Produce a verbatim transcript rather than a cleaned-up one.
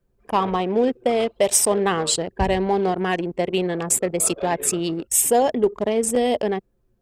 ca mai multe personaje care în mod normal intervin în astfel de situații să lucreze în